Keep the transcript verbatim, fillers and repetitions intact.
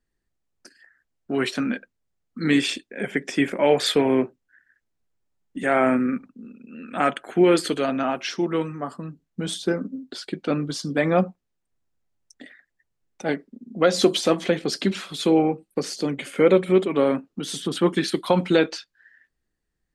wo ich dann mich effektiv auch so, ja, eine Art Kurs oder eine Art Schulung machen müsste. Das geht dann ein bisschen länger. Da, weißt du, ob es da vielleicht was gibt, so, was dann gefördert wird, oder müsstest du es wirklich so komplett